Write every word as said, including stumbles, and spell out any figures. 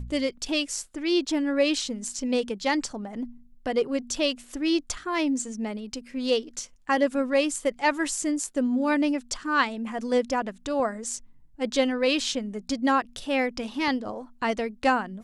that it takes three generations to make a gentleman, but it would take three times as many to create, out of a race that ever since the morning of time had lived out of doors, a generation that did not care to handle either gun